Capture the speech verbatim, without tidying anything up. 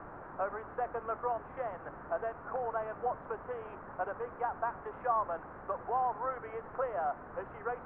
Over in second, Le Grand Chêne, and then Cornet and Watts for Tea, and a big gap back to Sharman. But Wild Ruby is clear as she races.